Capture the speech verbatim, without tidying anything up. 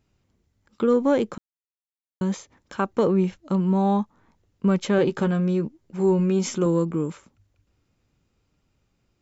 global economic coupled with A more mature economy would mean slower growth